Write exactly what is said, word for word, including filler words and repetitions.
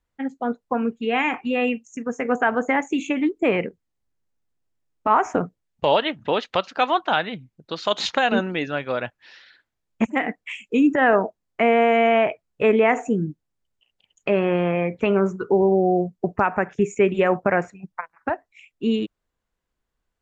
Eu respondo como que é, e aí, se você gostar, você assiste ele inteiro. Posso? Pode, pode, pode ficar à vontade. Eu tô só te esperando mesmo agora. Então, é, ele é assim, é, tem os- o, o Papa que seria o próximo Papa,